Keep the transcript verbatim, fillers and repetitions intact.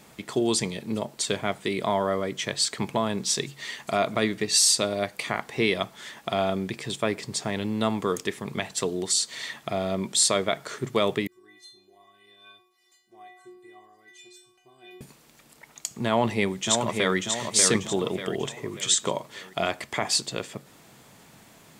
causing it not to have the R O H S compliancy. Uh, maybe this uh, cap here, um, because they contain a number of different metals, um, so that could well be the reason why, uh, why it couldn't be R O H S compliant. Now on here we've just now got a very just got simple little board here. We've just got a uh, capacitor for